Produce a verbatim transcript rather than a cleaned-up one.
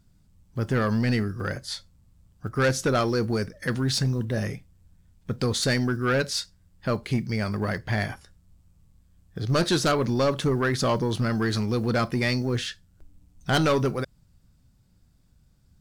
But there are many regrets. Regrets that I live with every single day. But those same regrets help keep me on the right path. As much as I would love to erase all those memories and live without the anguish, I know that with